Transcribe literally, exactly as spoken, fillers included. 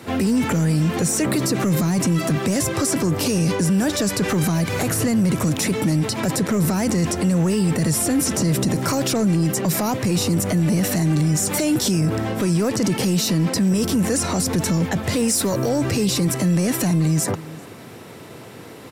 Being Growing, the secret to providing the best possible care is not just to provide excellent medical treatment, but to provide it in a way that is sensitive to the cultural needs of our patients and their families. Thank you for your dedication to making this hospital a place where all patients and their families